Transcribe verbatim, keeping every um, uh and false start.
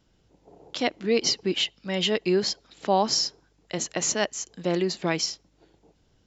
cap rates which measure yields falls as asset values rise